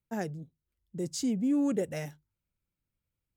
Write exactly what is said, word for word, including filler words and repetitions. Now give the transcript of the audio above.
Lahadi da ci biyu da ɗaya.